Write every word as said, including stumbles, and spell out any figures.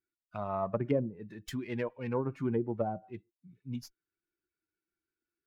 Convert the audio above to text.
Uh, but again, it, to in, in order to enable that, it needs